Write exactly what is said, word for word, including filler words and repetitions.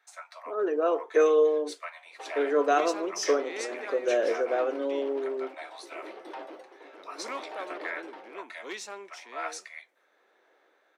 Ah, legal, porque eu, eu jogava muito Sonic, né, quando eu jogava no...